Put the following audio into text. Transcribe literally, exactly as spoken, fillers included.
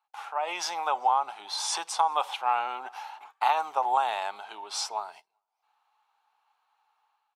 praising the one who sits on the throne and the Lamb who was slain.